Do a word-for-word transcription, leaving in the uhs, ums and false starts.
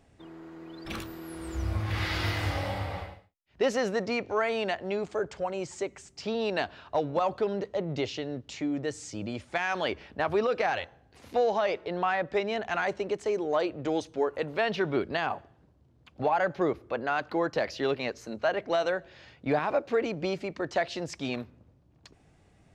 This is the Deep Rain, new for twenty sixteen, a welcomed addition to the C D family. Now, if we look at it, full height in my opinion, and I think it's a light dual sport adventure boot. Now, waterproof, but not Gore-Tex. You're looking at synthetic leather. You have a pretty beefy protection scheme.